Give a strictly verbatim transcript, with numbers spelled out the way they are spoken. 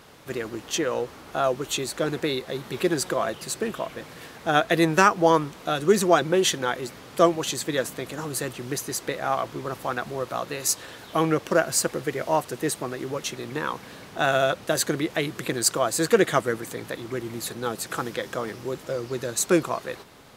video with Jill, uh, which is going to be a beginner's guide to spin carving. Uh, and in that one, uh, the reason why I mention that is don't watch this video thinking, oh Zed, you missed this bit out and we want to find out more about this. I'm going to put out a separate video after this one that you're watching in now. Uh, that's going to be a beginner's guide. So it's going to cover everything that you really need to know to kind of get going with, uh, with uh, spoon carving.